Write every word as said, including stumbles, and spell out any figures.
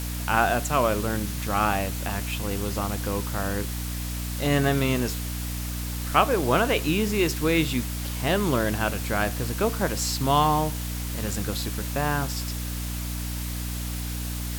Uh, that's how I learned to drive, actually, was on a go-kart. And, I mean, it's probably one of the easiest ways you can learn how to drive, because a go-kart is small, it doesn't go super fast.